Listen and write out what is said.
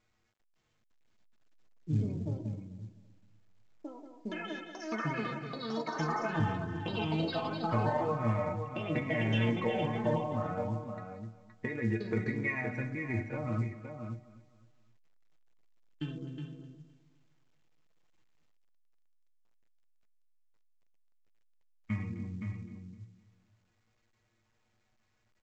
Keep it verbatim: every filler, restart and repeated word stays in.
Ừ. Có có mà tiếng Nga có có mà thế là dịch từ tiếng Nga sang tiếng Việt đó hả? Ừ. Ừ. Ừ.